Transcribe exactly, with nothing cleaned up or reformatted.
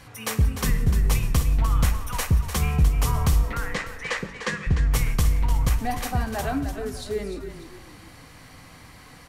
Merhabalarım, öz üçün